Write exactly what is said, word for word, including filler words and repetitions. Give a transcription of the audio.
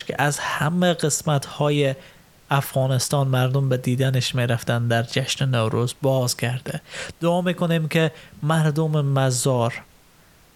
که از همه قسمت‌های افغانستان مردم به دیدنش میرفتن در جشن نوروز باز کرده. دعا میکنیم که مردم مزار